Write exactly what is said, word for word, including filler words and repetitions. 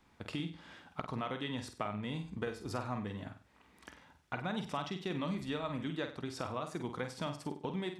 taký ako narodenie z panny bez zahambenia. Ak na nich tlačíte, mnohí vzdelaní ľudia, ktorí sa hlásia ku kresťanstvu, odmietnú